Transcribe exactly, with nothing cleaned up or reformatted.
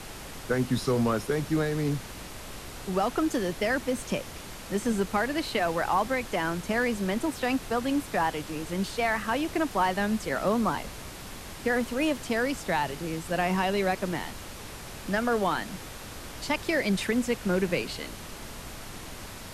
Thank you so much. Thank you, Amy. Welcome to the Therapist Take. This is a part of the show where I'll break down Terry's mental strength building strategies and share how you can apply them to your own life. Here are three of Terry's strategies that I highly recommend. Number one, check your intrinsic motivation.